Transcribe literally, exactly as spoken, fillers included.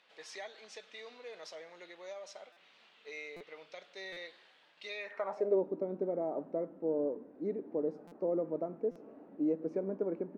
especial incertidumbre, no sabemos lo que pueda pasar. Eh, preguntarte qué están haciendo justamente para optar por ir por eso, todos los votantes, y especialmente, por ejemplo,